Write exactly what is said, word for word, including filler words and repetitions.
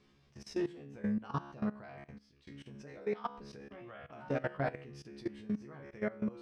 decisions are not democratic institutions. They are the opposite right. of democratic institutions. Right. They are the most